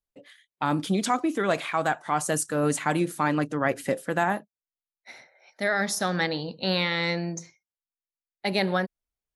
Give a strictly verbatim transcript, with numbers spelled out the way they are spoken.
Um, can you talk me through like how that process goes? How do you find like the right fit for that? There are so many. And again, one